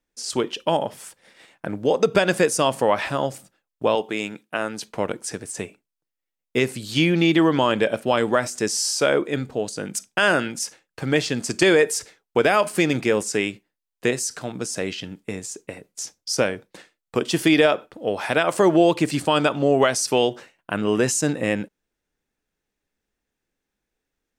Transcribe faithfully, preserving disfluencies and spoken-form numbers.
switch off, and what the benefits are for our health, well-being, and productivity. If you need a reminder of why rest is so important and permission to do it without feeling guilty, this conversation is it. So put your feet up or head out for a walk if you find that more restful, and listen in.